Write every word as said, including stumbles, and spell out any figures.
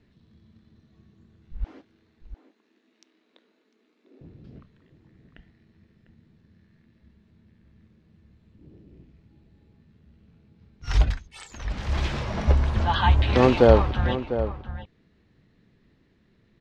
Don't have, don't have.